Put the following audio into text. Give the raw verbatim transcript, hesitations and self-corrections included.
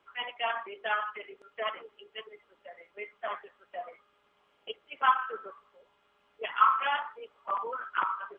caricare dei dati a risultare internet sociale, website sociale, একটি মাত্র লক্ষ্য যে আমরা যে খবর আপনাদের